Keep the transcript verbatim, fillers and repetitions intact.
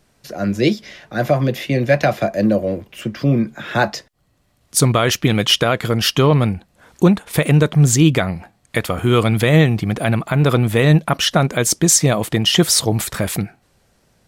an sich einfach mit vielen Wetterveränderungen zu tun hat. Zum Beispiel mit stärkeren Stürmen und verändertem Seegang, etwa höheren Wellen, die mit einem anderen Wellenabstand als bisher auf den Schiffsrumpf treffen.